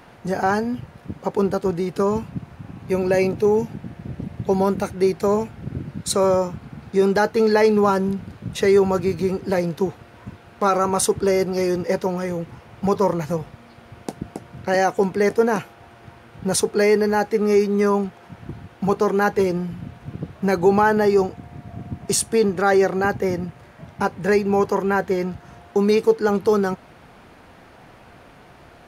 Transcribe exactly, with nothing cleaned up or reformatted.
Diyan, papunta to dito. Yung line two, pumontak dito. So, yung dating line one, siya yung magiging line two. Para masuplayan ngayon, eto ngayong motor na to. Kaya kompleto na. Nasuplayan na natin ngayon yung motor natin na gumana yung spin dryer natin at drain motor natin. Umikot lang to ng